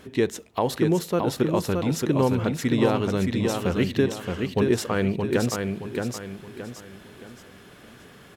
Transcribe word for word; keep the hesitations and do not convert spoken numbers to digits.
jetzt ausgemustert, es wird außer Dienst genommen, hat viele Jahre seinen Dienst verrichtet und ist ein ganz